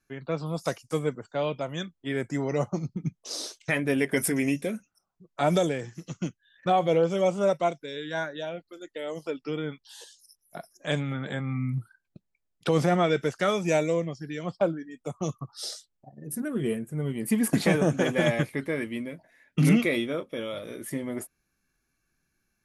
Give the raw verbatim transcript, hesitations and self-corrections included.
Mientras unos taquitos de pescado también y de tiburón. Ándale con su vinito. Ándale. No, pero eso va a ser aparte, ¿eh? Ya, ya después de que hagamos el tour en, en, en, ¿cómo se llama? De pescados, ya luego nos iríamos al vinito. Suena muy bien, suena muy bien. Sí me he escuchado de la ruta de vino. Nunca he ido, pero sí me gusta.